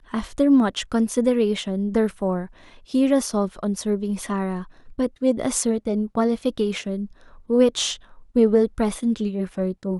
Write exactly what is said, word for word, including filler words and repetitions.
After much consideration, therefore, he resolved on serving Sarah, but with a certain qualification, which we will presently refer to.